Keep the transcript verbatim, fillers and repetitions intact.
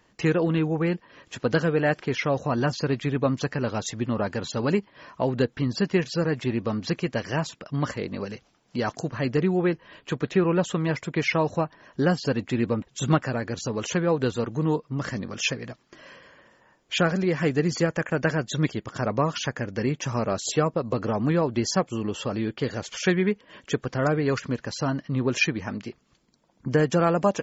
تیر اونۍ وویل چې په دغه ولایت کې شاوخوا لس زره جریب مځکه له غاصبینو راګرځولې او د پنځه دېرش زره جریب مځکې د غصب مخه یې نیولې. یعقوب حیدري وویل چې په تیرو لسو میاشتو کې شاوخوا لس زره جریب ځمکه راګرځول شوې او د زرګونو مخه نیول شوې ده. ښاغلي حیدري زیاته کړه دغه ځمکې په قرهباغ، شکردرې، چهار آسیاب، بګرامو او د سبز ولسوالیو کې غصب شوې وي چې په تړاو یو شمېر کسان نیول شوي هم دي. د جلال آباد